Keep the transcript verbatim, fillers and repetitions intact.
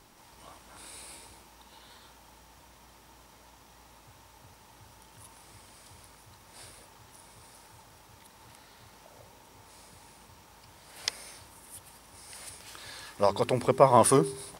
Alors quand on prépare un feu,